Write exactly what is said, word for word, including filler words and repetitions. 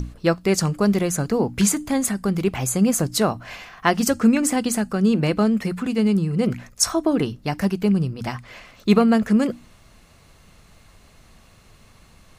역대 정권들에서도 비슷한 사건들이 발생했었죠. 악의적 금융사기 사건이 매번 되풀이되는 이유는 처벌이 약하기 때문입니다. 이번만큼은